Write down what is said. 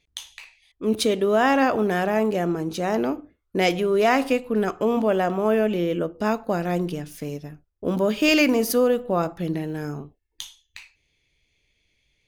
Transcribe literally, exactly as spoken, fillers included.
Mche duara una rangi ya manjano na juu yake kuna umbo la moyo lililopakwa rangi ya fedha. Umbo hili ni zuri kwa wapendanao.